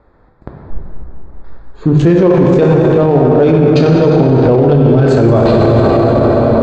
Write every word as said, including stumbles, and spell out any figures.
Suceso que se ha mostrado a un rey luchando contra un animal salvaje.